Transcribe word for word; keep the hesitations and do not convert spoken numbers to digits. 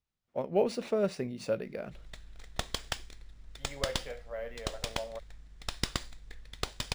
What was the first thing you said again? U H F radio, like a long